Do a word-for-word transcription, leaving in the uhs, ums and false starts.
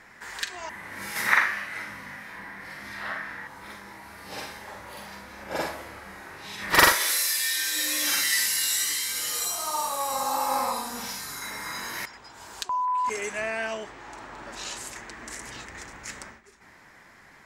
Fucking hell.